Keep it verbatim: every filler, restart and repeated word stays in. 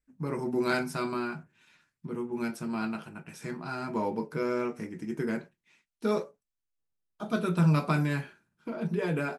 berhubungan sama berhubungan sama anak-anak S M A, bawa bekal kayak gitu-gitu kan. Itu apa tuh tanggapannya? Dia ada